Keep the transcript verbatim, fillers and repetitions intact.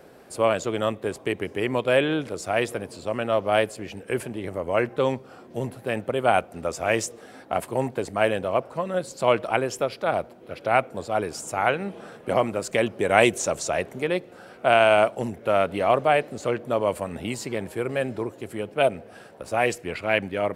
Es war ein sogenanntes P P P-Modell, das heißt eine Zusammenarbeit zwischen öffentlicher Verwaltung und den Privaten. Das heißt, aufgrund des Mailänder Abkommens zahlt alles der Staat. Der Staat muss alles zahlen. Wir haben das Geld bereits auf Seiten gelegt äh, und äh, die Arbeiten sollten aber von hiesigen Firmen durchgeführt werden. Das heißt, wir schreiben die Arbeiten